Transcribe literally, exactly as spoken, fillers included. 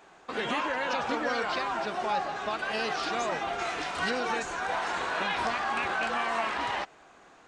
Okay, keep your head Just up. Just a world challenger fight, but a show. Use it from Frank McNamara.